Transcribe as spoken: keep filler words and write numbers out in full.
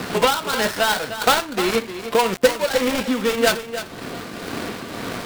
va a manejar Candy con Sable Infinity Game.